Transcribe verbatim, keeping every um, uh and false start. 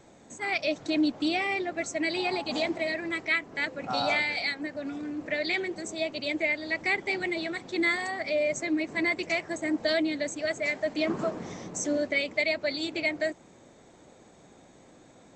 Es que mi tía, en lo personal, ella le quería entregar una carta porque ah. ella anda con un problema, entonces ella quería entregarle la carta. Y bueno, yo más que nada eh, soy muy fanática de José Antonio, lo sigo hace harto tiempo, su trayectoria política, entonces